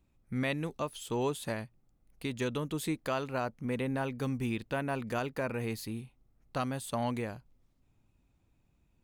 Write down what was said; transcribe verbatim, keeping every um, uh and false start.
ਮੈਨੂੰ ਅਫ਼ਸੋਸ ਹੈ ਕਿ ਜਦੋਂ ਤੁਸੀਂ ਕੱਲ੍ਹ ਰਾਤ ਮੇਰੇ ਨਾਲ ਗੰਭੀਰਤਾ ਨਾਲ ਗੱਲ ਕਰ ਰਹੇ ਸੀ ਤਾਂ ਮੈਂ ਸੌਂ ਗਿਆ।